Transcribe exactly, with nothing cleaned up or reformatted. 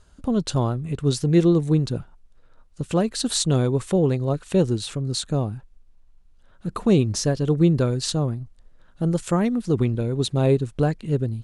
Upon a time it was the middle of winter. The flakes of snow were falling like feathers from the sky. A queen sat at a window sewing, and the frame of the window was made of black ebony.